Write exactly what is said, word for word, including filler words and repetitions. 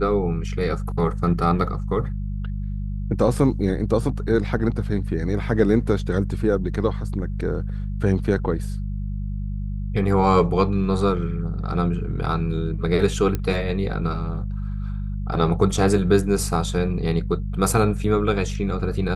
ده ومش لاقي افكار. فانت عندك افكار؟ انت اصلا يعني انت اصلا ايه الحاجه اللي انت فاهم فيها؟ يعني ايه الحاجه اللي انت اشتغلت فيها قبل كده وحاسس انك آه، فاهم فيها كويس؟ يعني هو بغض النظر، انا مش عن مجال الشغل بتاعي. يعني انا انا ما كنتش عايز البيزنس، عشان يعني كنت مثلا في مبلغ عشرين او تلاتين